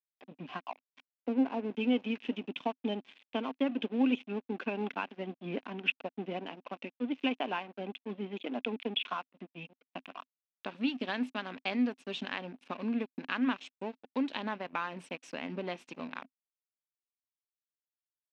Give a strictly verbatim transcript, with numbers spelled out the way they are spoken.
Heraus. Das sind also Dinge, die für die Betroffenen dann auch sehr bedrohlich wirken können, gerade wenn sie angesprochen werden in einem Kontext, wo sie vielleicht allein sind, wo sie sich in der dunklen Straße bewegen et cetera. Doch wie grenzt man am Ende zwischen einem verunglückten Anmachspruch und einer verbalen sexuellen Belästigung ab?